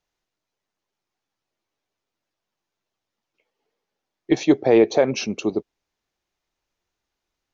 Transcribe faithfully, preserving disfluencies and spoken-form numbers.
If you pay attention to the